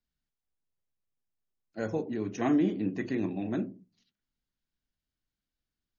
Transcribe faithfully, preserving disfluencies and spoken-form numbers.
I hope you'll join me in taking a moment